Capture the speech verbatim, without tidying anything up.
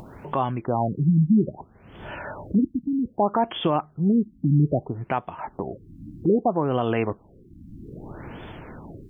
mikä on ihan hyvä. Nyt kannattaa katsoa, mistä mitä se tapahtuu. Leipä voi olla leivottu